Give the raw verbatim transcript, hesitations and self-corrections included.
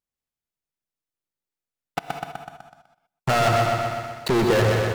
हाँ ठीक है।